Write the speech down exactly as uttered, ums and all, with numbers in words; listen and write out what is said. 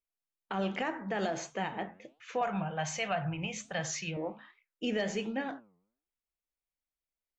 El cap de l'Estat forma la seva administració i designa